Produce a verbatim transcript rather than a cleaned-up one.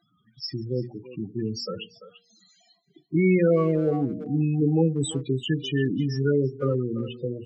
колкото е бил САЩ. И а, не може да се отрече, че Израел е правил неща в